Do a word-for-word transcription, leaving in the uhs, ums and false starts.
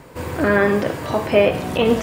and pop it into